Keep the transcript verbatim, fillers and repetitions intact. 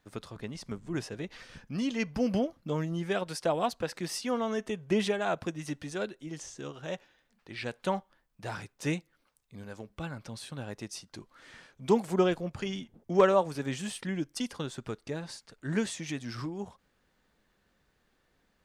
votre organisme, vous le savez, ni les bonbons dans l'univers de Star Wars, parce que si on en était déjà là après des épisodes, il serait déjà temps d'arrêter, et nous n'avons pas l'intention d'arrêter de sitôt. Donc vous l'aurez compris, ou alors vous avez juste lu le titre de ce podcast, le sujet du jour,